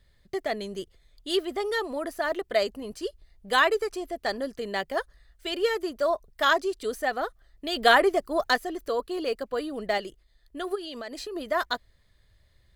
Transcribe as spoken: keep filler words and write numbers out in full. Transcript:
తన్నింది. ఈ విధంగా మూడుసార్లు ప్రయత్నించి, గాడిదచేత తన్నులు తిన్నాక, ఫిర్యాదితో కాజీ చూశావా, నీ గాడిదకు అసలు తోకే లేకపోయి ఉండాలి, నువ్వు ఈ మనిషిమీద